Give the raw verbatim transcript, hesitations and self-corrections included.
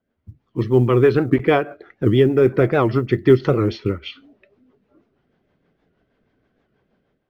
Els bombarders en picat havien d'atacar els objectius terrestres.